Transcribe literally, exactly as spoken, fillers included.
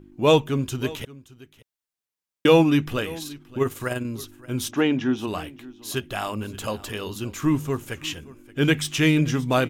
Welcome to the Welcome to the, the only place where friends and strangers alike sit down and tell tales in truth or fiction, in exchange of my